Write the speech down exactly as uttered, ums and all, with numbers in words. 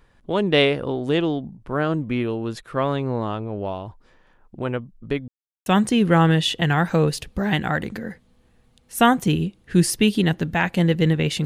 One day, a little brown beetle was crawling along a wall when a big... Santi Ramesh and our host, Brian Ardinger. Santi, who's speaking at the back end of Innovation